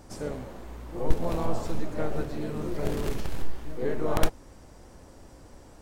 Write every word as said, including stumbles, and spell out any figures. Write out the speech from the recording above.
O pão nosso de cada dia nos dai hoje. Perdoai